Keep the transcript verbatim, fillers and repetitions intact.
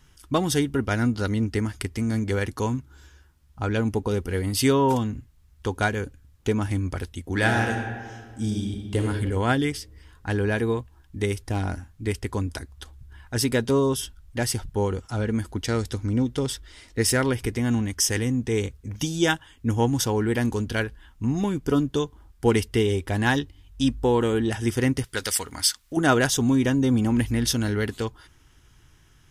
Vamos a ir preparando también temas que tengan que ver con hablar un poco de prevención, tocar temas en particular y temas globales a lo largo de, esta, de este contacto. Así que a todos, gracias por haberme escuchado estos minutos, desearles que tengan un excelente día. Nos vamos a volver a encontrar muy pronto por este canal y por las diferentes plataformas. Un abrazo muy grande, mi nombre es Nelson Alberto.